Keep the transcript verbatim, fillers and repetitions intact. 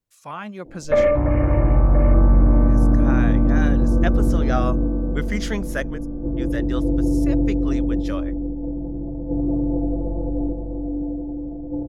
Find your position. Yes, God, God. This episode, y'all, we're featuring segments that deal specifically with joy.